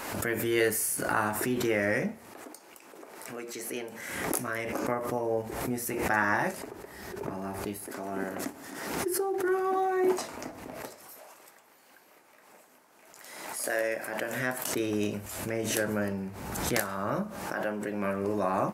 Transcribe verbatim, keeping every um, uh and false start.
previous uh, video, which is in my purple music bag. I love this color. It's so bright. So I don't have the measurement here. I don't bring my ruler.